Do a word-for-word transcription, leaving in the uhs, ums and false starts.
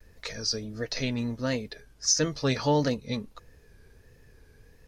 As a retaining blade, simply holding ink.